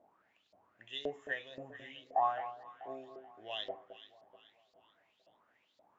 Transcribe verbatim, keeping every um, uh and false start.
G seven G I O Y.